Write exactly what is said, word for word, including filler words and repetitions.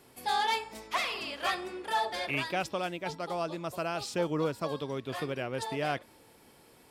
Ikastolan ikasitako baldin bazara, seguru ezagutuko dituzu bere abestiak.